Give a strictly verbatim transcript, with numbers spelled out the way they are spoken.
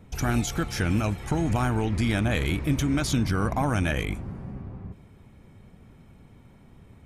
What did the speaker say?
Transcription of proviral D N A into messenger R N A.